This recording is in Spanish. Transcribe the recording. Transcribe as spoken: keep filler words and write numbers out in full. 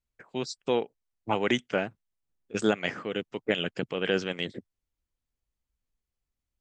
Justo ahorita es la mejor época en la que podrías venir.